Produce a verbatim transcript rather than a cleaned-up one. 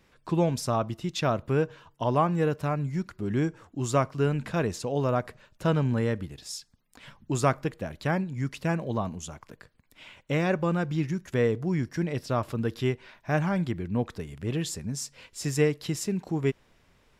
Coulomb sabiti çarpı alan yaratan yük bölü uzaklığın karesi olarak tanımlayabiliriz. Uzaklık derken yükten olan uzaklık. Eğer bana bir yük ve bu yükün etrafındaki herhangi bir noktayı verirseniz size kesin kuvvet